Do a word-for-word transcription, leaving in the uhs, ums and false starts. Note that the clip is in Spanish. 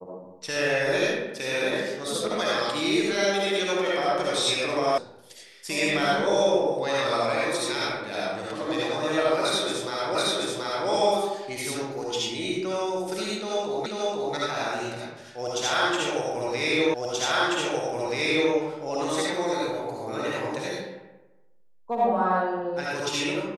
Chévere, chévere. Nosotros, bueno, aquí realmente yo no preparo, pero sí he probado. Sin embargo, bueno, a la hora de cocinar, ya, yo por lo menos hoy al almuerzo hice un almuerzo, hice un arroz, hice un cochinito frito con una tajadita, o chancho, o cordero, o chancho, o cordero, o no sé cómo, le- cómo lo llaman ustedes, ¿Como al, al cochino.